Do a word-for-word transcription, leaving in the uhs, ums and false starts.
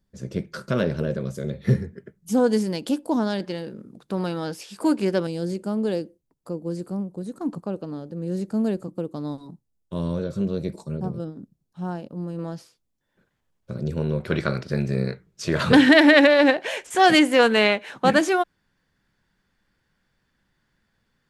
結果かなり離れてますよね。そうですね。結構離れてると思います。飛行機で多分よじかんぐらいかごじかん、ごじかんかかるかな。でもよじかんぐらいかかるかな。ああ、じゃあ関東で結構離れてます。多分。はい、思います。なんか日本の距離感と全然違う。そうですよね。私も